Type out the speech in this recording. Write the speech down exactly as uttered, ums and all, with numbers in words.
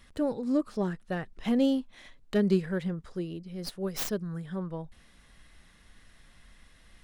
"Don't look like that, Penny," Dundee heard him plead, his voice suddenly humble.